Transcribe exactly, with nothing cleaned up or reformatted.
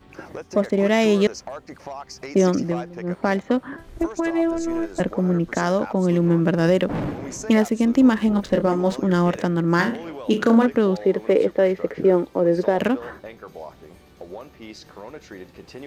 Posterior a ello, de un lumen falso que puede o no estar comunicado con el lumen verdadero. En la siguiente imagen observamos una aorta normal y cómo al producirse esta disección o desgarro,